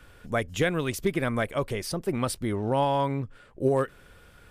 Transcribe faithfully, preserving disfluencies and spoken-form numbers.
Like, generally speaking, I'm like, okay, something must be wrong, or